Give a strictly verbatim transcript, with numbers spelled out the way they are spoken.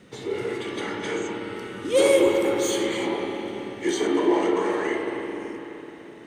The detective. Yeah. The vacancy is in the library.